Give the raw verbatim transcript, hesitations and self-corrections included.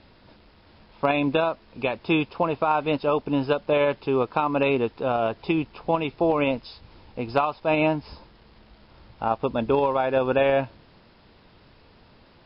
framed up. Got two twenty-five inch openings up there to accommodate a, uh, two twenty-four inch exhaust fans. I'll put my door right over there.